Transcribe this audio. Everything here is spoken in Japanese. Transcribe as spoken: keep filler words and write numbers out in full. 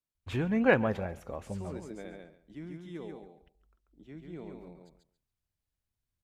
じゅうねんぐらい前じゃないですか、そんなそうの。ですね。遊戯王、遊戯王の